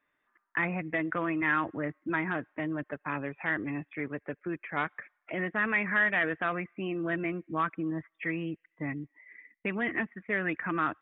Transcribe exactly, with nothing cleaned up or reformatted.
I had been going out with my husband with the Father's Heart Ministry with the food truck. It was on my heart. I was always seeing women walking the streets, and they wouldn't necessarily come out